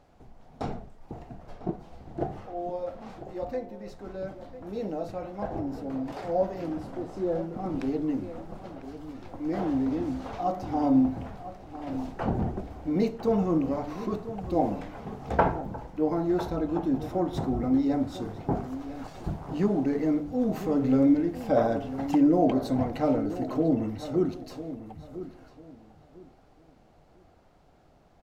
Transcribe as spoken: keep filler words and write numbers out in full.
Och jag tänkte vi skulle minnas Harry Martinsson av en speciell anledning. Nämligen att han nittonhundrasjutton, då han just hade gått ut folkskolan i Jämshög, gjorde en oförglömlig färd till något som han kallade för Konungshult.